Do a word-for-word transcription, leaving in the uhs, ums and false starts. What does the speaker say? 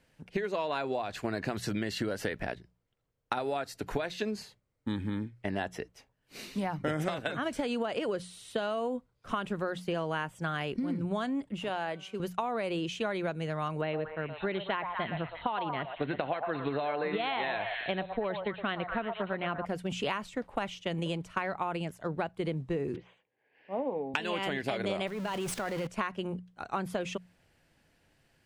Here's all I watch when it comes to the Miss U S A pageant. I watch the questions, mm-hmm. and that's it. Yeah. I'm going to tell you what, it was so controversial last night mm. when one judge who was already, she already rubbed me the wrong way with her British accent and her haughtiness. Was it the Harper's Bazaar lady? Yes. Yeah. And of course, they're trying to cover for her now because when she asked her question, the entire audience erupted in boos. Oh. I know and, which one you're talking about. And then about. everybody started attacking on social